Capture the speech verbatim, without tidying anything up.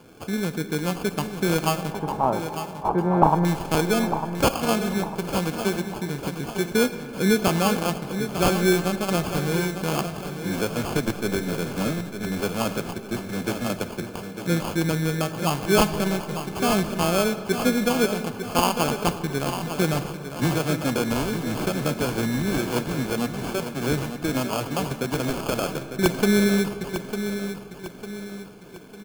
une qui était lancée par C R H selon l'armée israélienne, quatre-vingt-dix-neuf pour cent des projectiles ont été cétés, et notamment grâce à des alliés internationaux dans la Ils ont fait des stabilisations, ils ont intercepté, ils ont déjà intercepté. M. Emmanuel Macron a réaffirmé son soutien à Israël, le président est encore part à la partie de la diplomatie. Nous avons condamné, nous sommes intervenus, et aujourd'hui nous allons tout faire pour résister l'embrasement, c'est-à-dire l'escalade. Le Premier ministre